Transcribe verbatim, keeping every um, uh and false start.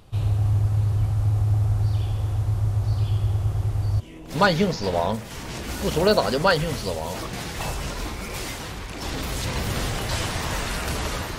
慢性死亡，不出来打就慢性死亡。